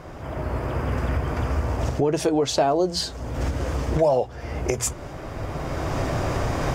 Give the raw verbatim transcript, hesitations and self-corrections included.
What if it were salads? Well, it's